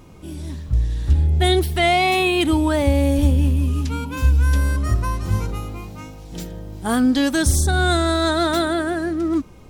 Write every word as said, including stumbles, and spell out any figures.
Then fade away under the sun.